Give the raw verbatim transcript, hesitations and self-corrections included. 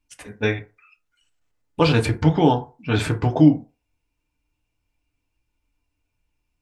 C'était dingue. Moi, j'en ai fait beaucoup, hein. J'en ai fait beaucoup.